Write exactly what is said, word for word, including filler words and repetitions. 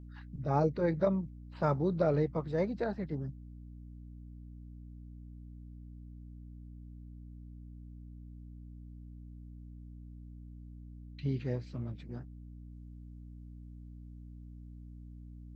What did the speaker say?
दाल तो एकदम साबुत दाल है, पक जाएगी चार सीटी में? ठीक है, समझ गया।